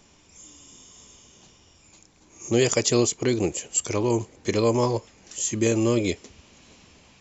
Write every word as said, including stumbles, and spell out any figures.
но я хотела спрыгнуть с крылом переломал себе ноги